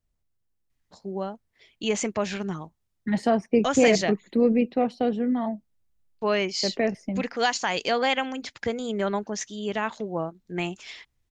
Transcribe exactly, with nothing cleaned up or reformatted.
rua, ia sempre ao jornal. Mas sabes o que é Ou que é? seja, Porque tu habituaste ao jornal. Isso é pois, péssimo. porque lá está, ele era muito pequenino, eu não conseguia ir à rua, né?